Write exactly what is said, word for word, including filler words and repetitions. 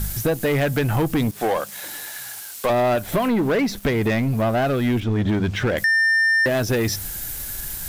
that they had been hoping for. But phony race baiting, well, that'll usually do the trick. As a